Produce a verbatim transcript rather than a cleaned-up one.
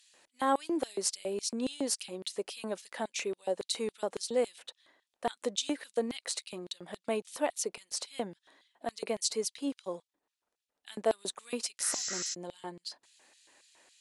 Now in those days news came to the king of the country where the two brothers lived, that the duke of the next kingdom had made threats against him and against his people, and there was great excitement in the land.